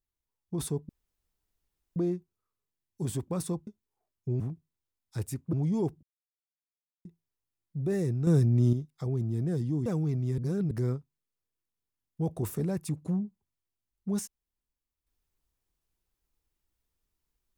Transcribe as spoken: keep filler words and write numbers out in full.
ó sọ pé Òṣùpá sọ pé òun àti pé òun yóò pé bẹ́ẹ̀ náà ni àwọn ènìyàn náà yóò yẹ. Àwọn ènìyàn gan-an wọn kò fẹ́ láti kú, wọ́n sì